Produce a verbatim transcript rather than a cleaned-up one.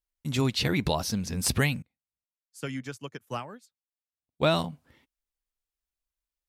enjoy cherry blossoms in spring. So you just look at flowers? Well,